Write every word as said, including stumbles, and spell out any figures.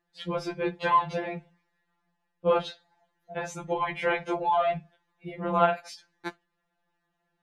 It was a bit daunting, but as the boy drank the wine, he relaxed.